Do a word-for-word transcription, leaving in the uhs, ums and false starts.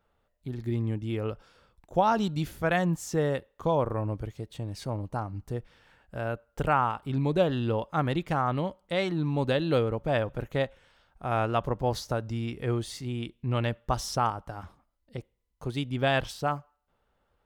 il Green New Deal. Quali differenze corrono, perché ce ne sono tante, eh, tra il modello americano e il modello europeo? Perché eh, la proposta di E U C non è passata? È così diversa?